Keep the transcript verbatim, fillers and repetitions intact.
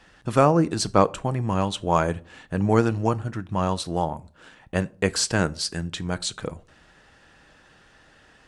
The valley is about twenty miles wide and more than one hundred miles long and extends into Mexico.